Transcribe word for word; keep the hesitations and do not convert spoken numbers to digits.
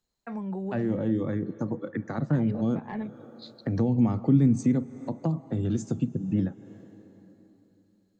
من جواها. ايوه ايوه ايوه، طب انت عارفه ان ايوه هو فانا ان هو مع كل نسيره بتتقطع هي لسه في تتبيله.